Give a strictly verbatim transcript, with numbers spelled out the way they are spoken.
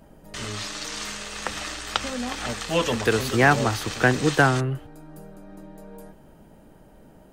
Seterusnya masukkan udang.